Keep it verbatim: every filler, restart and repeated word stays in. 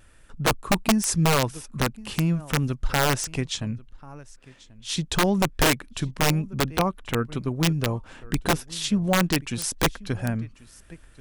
the cooking smells that came from the palace kitchen. She told the pig to bring the doctor to the window because she wanted to speak to him.